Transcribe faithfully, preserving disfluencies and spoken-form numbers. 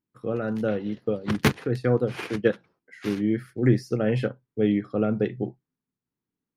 荷兰的一个已被撤销的市镇，属于弗里斯兰省，位于荷兰北部。